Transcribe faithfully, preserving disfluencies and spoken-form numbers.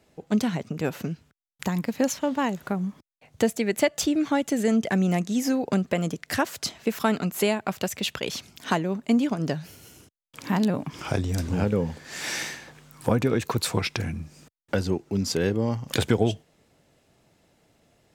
unterhalten dürfen. Danke fürs Vorbeikommen. Das D W Z-Team heute sind Amina Gisu und Benedikt Kraft. Wir freuen uns sehr auf das Gespräch. Hallo in die Runde. Hallo. Hallihallo. Hallo. Wollt ihr euch kurz vorstellen? Also uns selber. Das Büro.